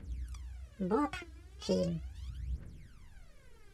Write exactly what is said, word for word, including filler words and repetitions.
Боб фильм.